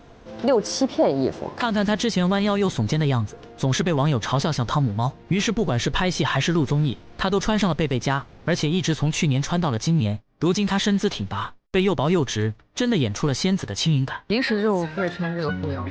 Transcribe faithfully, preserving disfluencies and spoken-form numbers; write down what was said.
六七片衣服。看看他之前弯腰又耸肩的样子，总是被网友嘲笑像汤姆猫。于是不管是拍戏还是录综艺，他都穿上了贝贝家，而且一直从去年穿到了今年。如今他身姿挺拔，背又薄又直，真的演出了仙子的轻盈感。平时就会穿这个裤腰，